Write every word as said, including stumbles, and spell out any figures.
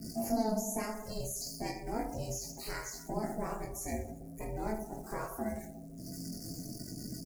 flow southeast, then northeast past Fort Robinson, and north of Crawford.